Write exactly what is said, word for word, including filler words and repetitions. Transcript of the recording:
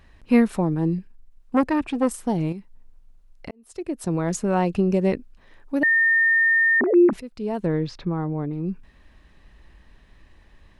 Here, foreman, look after this sleigh and stick it somewhere so that I can get it with fifty others tomorrow morning.